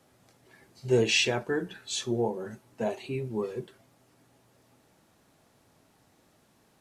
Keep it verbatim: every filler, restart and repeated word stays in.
The shepherd swore that he would.